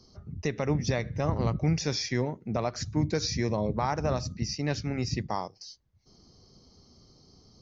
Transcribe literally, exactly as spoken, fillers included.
Té per objecte la concessió de l'explotació del bar de les piscines municipals.